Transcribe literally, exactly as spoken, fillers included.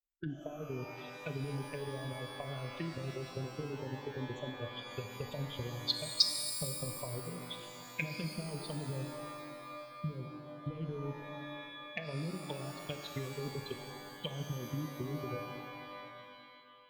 However, as an indicator on our R L T labels, when it's really going to get into some of the, the, the functional aspects of, of fibers. And I think now some of the, the later analytical aspects we are able to dive more deeply into that.